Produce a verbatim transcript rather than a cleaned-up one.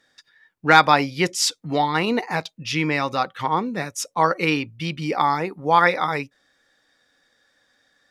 Rabbi Yitzwine at gmail dot com. That's R A B B I Y I